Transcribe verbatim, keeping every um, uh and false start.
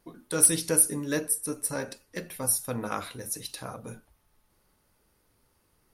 dass ich das in letzter Zeit etwas vernachlässigt habe.